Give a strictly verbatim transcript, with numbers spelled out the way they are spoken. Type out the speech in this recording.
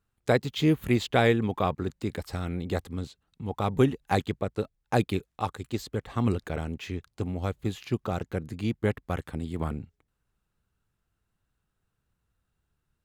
تَتہِ چھِ free style مُقابلہٕ تہِ گژھان یَتھ منٛز مُقابٕلۍ اَکہِ پتہٕ اَکہِ اکھ أکِس پٮ۪ٹھ حملہٕ کران چھِ تہٕ محٲفِظ چھُ کارکردٕگی پٮ۪ٹھ پرکھنہٕ یِوان۔